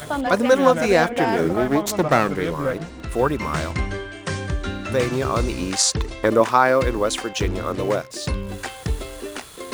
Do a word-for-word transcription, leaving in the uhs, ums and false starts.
By the middle of the afternoon, we reached the boundary line, forty mile, Pennsylvania on the east, and Ohio and West Virginia on the west.